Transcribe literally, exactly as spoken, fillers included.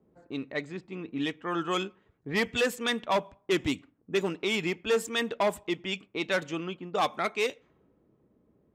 in existing electoral roll, replacement of epic। দেখুন এই replacement of epic এটার জন্যই কিন্তু আপনাকে